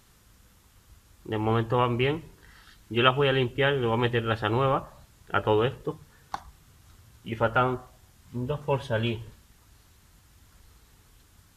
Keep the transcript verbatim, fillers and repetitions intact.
De momento van bien. Yo las voy a limpiar y le voy a meter grasa nueva a todo esto. Y faltan dos por salir.